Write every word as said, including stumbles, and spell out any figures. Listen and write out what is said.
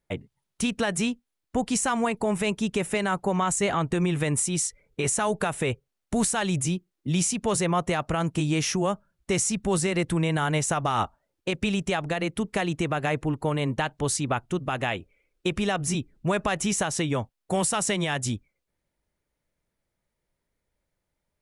Tit la dit, pour qui ça moins convaincu que fait n'a commencé en deux mille vingt-six et ça ou café. Pour ça li dit, li supposément te apprendre que Yeshua te supposé retourner dans l'année sabbat. Et puis li te ap gade toute qualité bagay pour connaître date possible ak tout bagay. Et puis l'ap dit, moi pas dit ça c'est yon. Comme ça Seigneur dit.